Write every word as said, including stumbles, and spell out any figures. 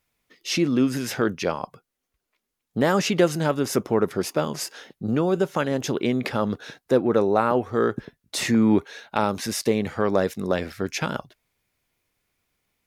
she loses her job. Now she doesn't have the support of her spouse, nor the financial income that would allow her to um, sustain her life and the life of her child.